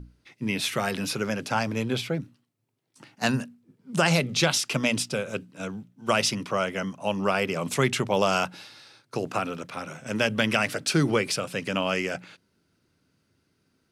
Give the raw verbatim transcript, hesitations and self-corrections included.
in the Australian sort of entertainment industry. And they had just commenced a, a, a racing program on radio, on three R R R, called Punter to Punter. And they'd been going for two weeks, I think, and I uh,